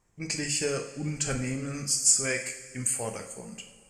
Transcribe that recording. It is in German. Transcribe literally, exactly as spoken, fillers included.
Eigentlicher Unternehmenszweck im Vordergrund.